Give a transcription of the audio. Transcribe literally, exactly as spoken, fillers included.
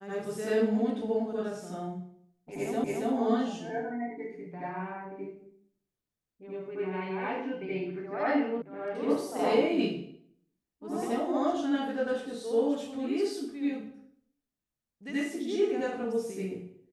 Ai, você é muito bom coração. Você é um, você é um anjo. Eu necessidade. Eu fui lá e ajudei, porque eu ajudo. Eu, eu sei. Você é um anjo na vida das pessoas, por isso que eu decidi ligar para você.